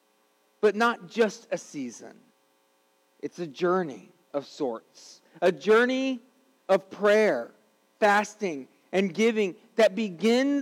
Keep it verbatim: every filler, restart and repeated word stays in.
but not just a season. It's a journey of sorts. A journey of prayer, fasting, and giving that begins